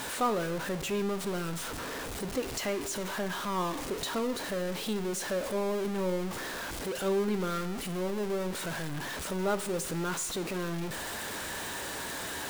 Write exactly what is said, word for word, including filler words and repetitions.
follow her dream of love, the dictates of her heart that told her he was her all in all, the only man in all the world for her, for love was the master guide.